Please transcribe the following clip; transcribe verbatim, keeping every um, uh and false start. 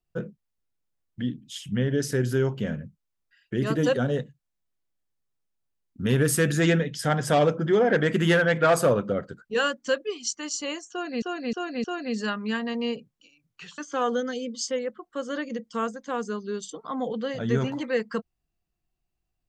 bir meyve sebze yok yani. Belki ya de tabii. Yani meyve sebze yemek hani sağlıklı diyorlar ya, belki de yememek daha sağlıklı artık. Ya tabii işte şey söyle, söyle, söyle, söyleyeceğim yani hani kütle sağlığına iyi bir şey yapıp pazara gidip taze taze alıyorsun ama o da ha, dediğin yok. gibi